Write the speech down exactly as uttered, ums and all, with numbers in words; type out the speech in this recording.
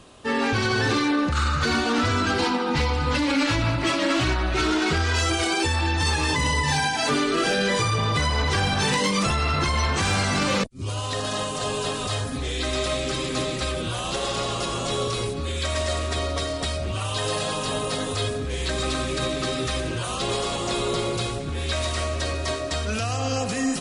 Love is